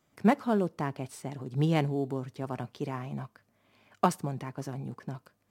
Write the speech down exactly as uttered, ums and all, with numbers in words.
Meghallották egyszer, hogy milyen hóbortja van a királynak. Azt mondták az anyjuknak: